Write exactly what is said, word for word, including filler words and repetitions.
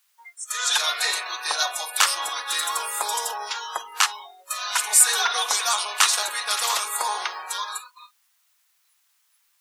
J'ai jamais écouté la prof, toujours été au fond. Je pensais au lot de l'argent qui s'appuie dans le fond.